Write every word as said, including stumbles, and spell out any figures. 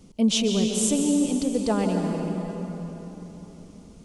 And she went singing into the dining room.